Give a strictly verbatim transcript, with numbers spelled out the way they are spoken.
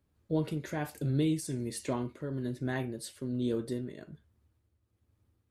One can craft amazingly strong permanent magnets from neodymium.